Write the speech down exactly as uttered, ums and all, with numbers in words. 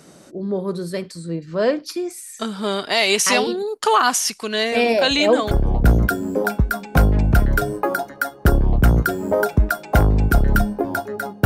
o Morro dos Ventos Uivantes. Aham. É, esse é Aí um clássico, né? Eu nunca li, é, é o não.